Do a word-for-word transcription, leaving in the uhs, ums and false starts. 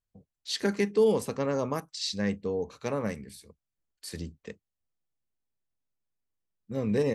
仕掛けと魚がマッチしないとかからないんですよ。釣りって。なので、